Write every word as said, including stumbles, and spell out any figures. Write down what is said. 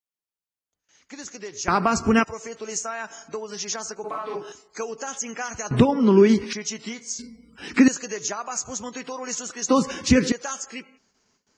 Credeți că degeaba spunea profetul Isaia douăzeci și șase cu patru, căutați în cartea Domnului și citiți? Credeți că degeaba a spus Mântuitorul Iisus Hristos, cercetați